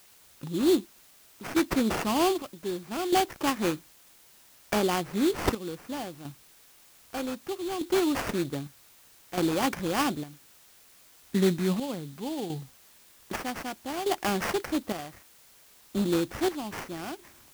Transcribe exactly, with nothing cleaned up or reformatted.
Oui, c'est une chambre de vingt mètres carrés. Elle a vue sur le fleuve. Elle est orientée au sud. Elle est agréable. Le bureau est beau. Ça s'appelle un secrétaire. Il est très ancien